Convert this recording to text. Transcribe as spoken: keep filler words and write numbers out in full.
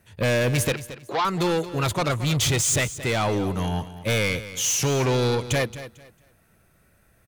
Eh, mister, quando una squadra vince sette a uno è solo, cioè,